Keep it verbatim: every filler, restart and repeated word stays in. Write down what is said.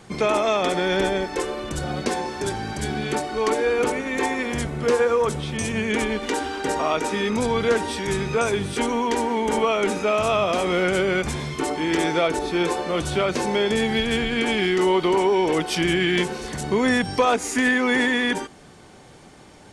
A ti mu reći da čuvaš za me i da će noćas meni vivo doći. Lipa si, lipa